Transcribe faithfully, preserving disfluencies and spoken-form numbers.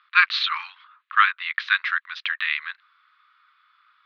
"That's so," cried the eccentric Mister Damon.